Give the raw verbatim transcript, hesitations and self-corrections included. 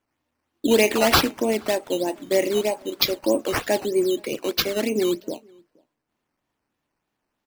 Gure klasikoetako bat berrirakurtzeko eskatu digute, Etxeberri medikua.